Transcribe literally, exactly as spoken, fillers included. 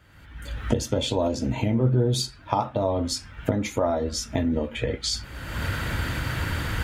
They specialize in hamburgers, hot dogs, French fries, and milkshakes.